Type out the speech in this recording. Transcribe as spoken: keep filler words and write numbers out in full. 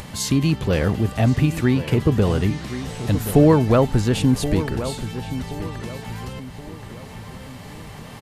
a C D player with M P three capability, and four well-positioned speakers.